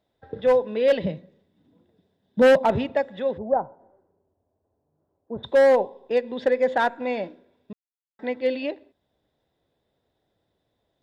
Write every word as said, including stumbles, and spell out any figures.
जो मेल है वो अभी तक जो हुआ उसको एक दूसरे के साथ में रखने के लिए